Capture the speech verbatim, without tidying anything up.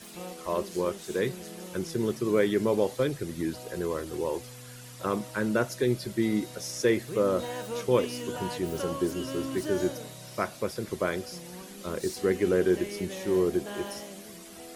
cards work today, and similar to the way your mobile phone can be used anywhere in the world. Um, and that's going to be a safer choice for consumers and businesses because it's backed by central banks, uh, it's regulated, it's insured, it, it's